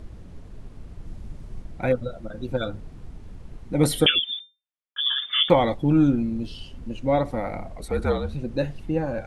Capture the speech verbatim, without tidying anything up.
ايوه، لا ما دي فعلا. لا بس بصراحة على طول مش مش بعرف اسيطر على نفسي في الضحك فيها.